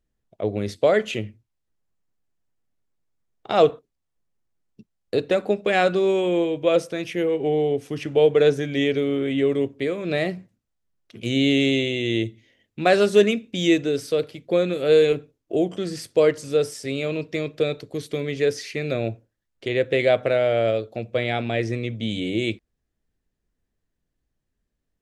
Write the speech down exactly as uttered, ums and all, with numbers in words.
Algum esporte? Ah, eu eu tenho acompanhado bastante o, o futebol brasileiro e europeu, né? E mais as Olimpíadas, só que quando eh, outros esportes assim eu não tenho tanto costume de assistir, não. Queria pegar para acompanhar mais N B A.